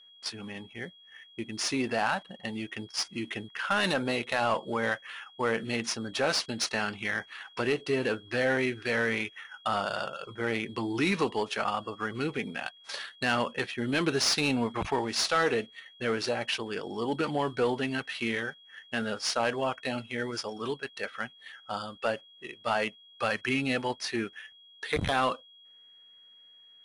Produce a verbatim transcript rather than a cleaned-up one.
zoom in here. You can see that, and you can you can kind of make out where where it made some adjustments down here, but it did a very very uh, very believable job of removing that. Now, if you remember the scene where before we started, there was actually a little bit more building up here, and the sidewalk down here was a little bit different. Uh, but by by being able to pick out